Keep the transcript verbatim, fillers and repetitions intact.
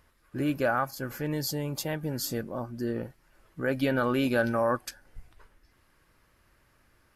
Liga after finishing championship of the Regionalliga Nord.